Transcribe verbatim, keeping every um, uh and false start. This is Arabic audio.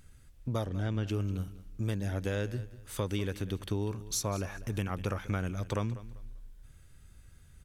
برنامج من إعداد فضيلة الدكتور صالح بن عبد الرحمن الأطرم،